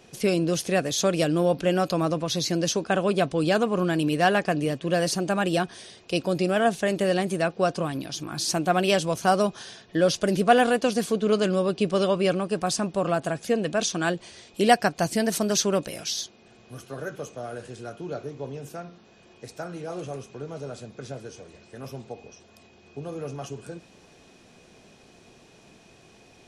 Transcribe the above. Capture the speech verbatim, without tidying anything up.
Industria de Soria. El nuevo pleno ha tomado posesión de su cargo y ha apoyado por unanimidad la candidatura de Santamaría, que continuará al frente de la entidad cuatro años más. Santamaría ha esbozado los principales retos de futuro del nuevo equipo de gobierno, que pasan por la atracción de personal y la captación de fondos europeos. Nuestros retos para la legislatura que hoy comienzan están ligados a los problemas de las empresas de Soria, que no son pocos. Uno de los más urgentes